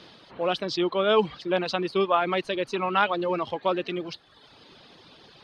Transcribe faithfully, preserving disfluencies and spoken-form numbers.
Jolasten ziuko deu, lehen esan dizut, ba, emaitzek etzien onak, baina bueno, joko aldetik nik uste